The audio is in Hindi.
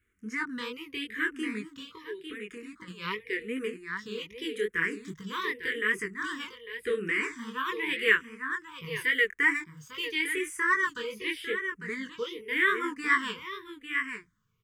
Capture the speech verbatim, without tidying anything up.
जब मैंने देखा कि मिट्टी को ऊपर के लिए तैयार करने में खेत की जुताई कितना अंतर ला सकती है, तो मैं हैरान रह गया। ऐसा लगता है कि जैसे सारा परिदृश्य बिल्कुल नया हो गया है।